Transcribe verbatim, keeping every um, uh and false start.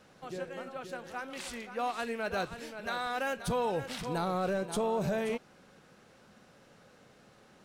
اینجاشم خم میشی یا علی مدد. نره تو نره تو هی